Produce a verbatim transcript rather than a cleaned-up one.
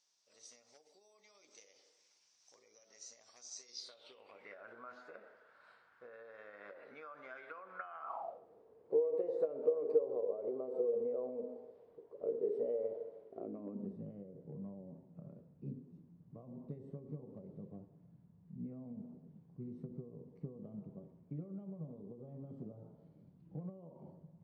ですね、北欧においてこれがですね発生した教派でありまして、えー、日本にはいろんなプロテスタントの教派があります。日本あれですね、あのですねこのバプテスト教会とか日本キリスト教教団とかいろんなものがございますが、この